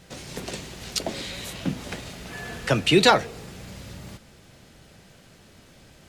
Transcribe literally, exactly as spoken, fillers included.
Computer.